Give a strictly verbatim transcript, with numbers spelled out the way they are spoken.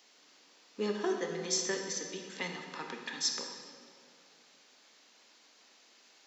We have heard the Minister is a big fan of public transport.